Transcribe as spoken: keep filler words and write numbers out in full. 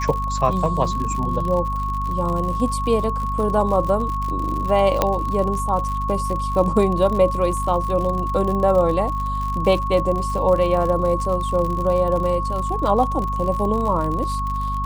çok saatten bahsediyorsun burada. Yok yani hiçbir yere kıpırdamadım ve o yarım saat kırk beş dakika boyunca metro istasyonunun önünde böyle bekledim. İşte orayı aramaya çalışıyorum, burayı aramaya çalışıyorum. Allah'tan telefonum varmış.